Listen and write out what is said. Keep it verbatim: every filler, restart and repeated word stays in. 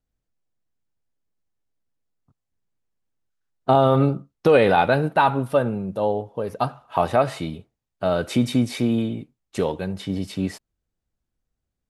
嗯，对啦，但是大部分都会是啊，好消息，呃，七七七九跟七七七